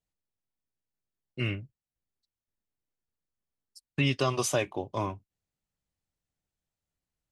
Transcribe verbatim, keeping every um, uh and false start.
うん。スイートサイコー。うん。